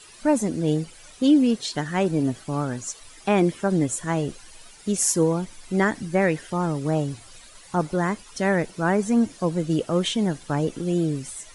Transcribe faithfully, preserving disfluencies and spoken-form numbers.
Presently he reached a height in the forest, and from this height he saw, not very far away, a black turret rising over the ocean of bright leaves.